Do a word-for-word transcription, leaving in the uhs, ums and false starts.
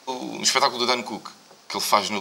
no espetáculo do Dan Cook, que ele faz no